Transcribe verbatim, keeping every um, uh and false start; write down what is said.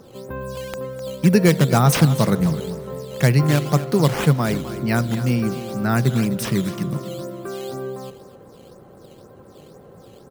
ഇത് കേട്ട ദാസൻ പറഞ്ഞു, കഴിഞ്ഞ പത്തു വർഷമായി ഞാൻ നിന്നെയും നാടിനെയും സേവിക്കുന്നു.